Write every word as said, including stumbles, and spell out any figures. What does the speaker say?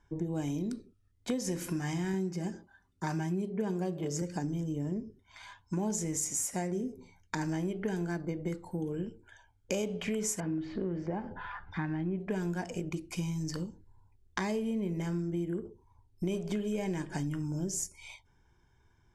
Bobi Wine, Joseph Mayanja amanyiddwa nga Jose Chameleone, Moses Sali amanyiddwa nga Bebe Cool, Edrisa Musuuza amanyiddwa nga Eddie Kenzo, Irene Nambiru ne Juliana Kanyomozi